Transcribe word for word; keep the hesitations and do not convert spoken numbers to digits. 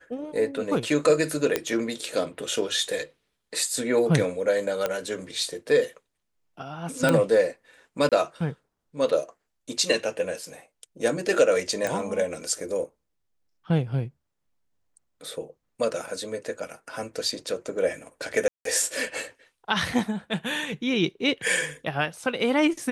うえっとね、ーん、はい、きゅうかげつぐらい準備期間と称して、失業保はい。険をもらいながら準備してて、ああ、すなごい。ので、まだ、はい。まだいちねん経ってないですね。辞めてからはいちねんはんぐらいあなんですけど、あ、はい、はい。そう。まだ始めてから半年ちょっとぐらいの駆け出しです。あいえいえ、え、いや、それ偉いっす